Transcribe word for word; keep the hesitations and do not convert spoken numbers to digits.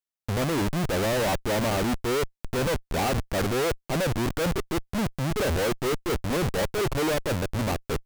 મને એવી દવાઓ આપવામાં આવી છે જેનો સ્વાદ કડવો અને દુર્ગંધ એટલી તીવ્ર હોય છે કે હું બોટલ ખોલવા પણ નથી માંગતો.